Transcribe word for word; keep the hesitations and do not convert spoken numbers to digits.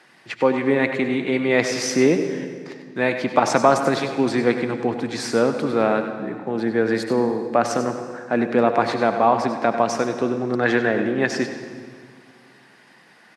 A gente pode ver aquele M S C, né, que passa bastante, inclusive aqui no Porto de Santos. A, inclusive, às vezes estou passando ali pela parte da balsa, que está passando e todo mundo na janelinha. Se...